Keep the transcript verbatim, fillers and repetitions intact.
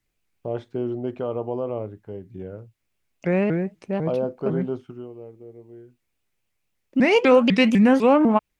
Taş devrindeki arabalar harikaydı ya. Evet, evet ya çok komik. Ayaklarıyla sürüyorlardı arabayı. Neydi o bir de dinozor mu var?